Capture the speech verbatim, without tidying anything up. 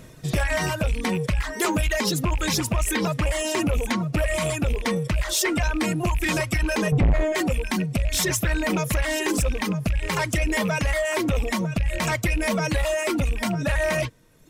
Girl, the way that she's moving, she's busting my brain, oh, brain, oh. She got me moving again and again, oh. She's stealing my friends, oh. I can never let go, I can never let go, let